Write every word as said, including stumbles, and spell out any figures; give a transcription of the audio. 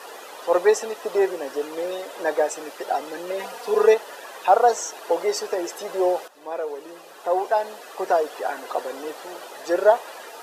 Torbesinitti deebina jennee nagaasinitti dhaamannee turre har'as ogeessota istiidiyoo mara waliin ta'uudhaan kutaa itti aanu qabanneetu jirra.